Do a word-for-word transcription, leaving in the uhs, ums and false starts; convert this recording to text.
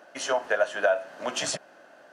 de la ciudad. Muchísimas